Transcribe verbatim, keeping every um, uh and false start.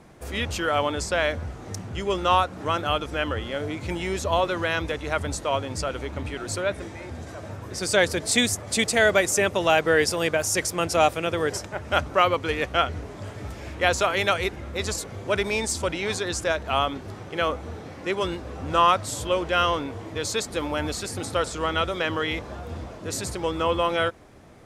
Future, I want to say, you will not run out of memory. You know, you can use all the RAM that you have installed inside of your computer. So that's a major step. So sorry, so two two terabyte sample library is only about six months off. In other words, probably, yeah. Yeah. So you know, it it just what it means for the user is that um, you know they will not slow down their system when the system starts to run out of memory. The system will no longer